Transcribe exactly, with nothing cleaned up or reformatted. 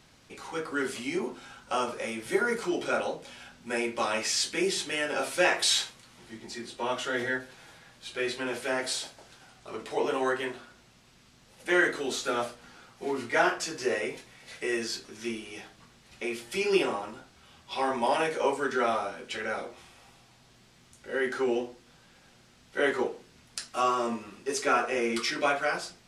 A quick review of a very cool pedal made by Spaceman Effects. If you can see this box right here, Spaceman Effects up in Portland, Oregon. Very cool stuff. What we've got today is the Aphelion Harmonic Overdrive. Check it out. Very cool. Very cool. Um, it's got a true bypass,